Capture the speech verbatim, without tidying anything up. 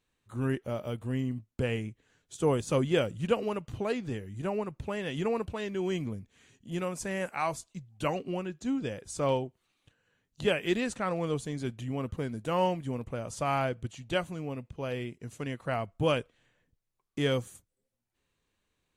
Green, uh, a Green Bay story. So, yeah, you don't want to play there. You don't want to play in that. You don't want to play in New England. You know what I'm saying? I'll, you don't want to do that. So, yeah, it is kind of one of those things that do you want to play in the Dome? Do you want to play outside? But you definitely want to play in front of your crowd. But if